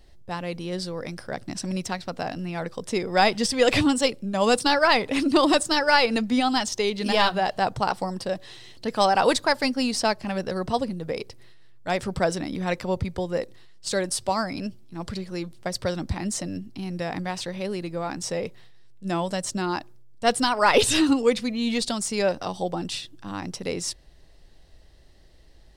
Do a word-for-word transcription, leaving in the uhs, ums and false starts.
bad ideas or incorrectness. I mean, he talks about that in the article too, right? Just to be like, come on and say, no, that's not right. And no, that's not right. And to be on that stage and to yeah. have that that platform to to call that out, which quite frankly, you saw kind of at the Republican debate, right? For president, you had a couple of people that started sparring, you know, particularly Vice President Pence and, and uh, Ambassador Haley to go out and say, no, that's not, that's not right, which we, you just don't see a, a whole bunch uh, in today's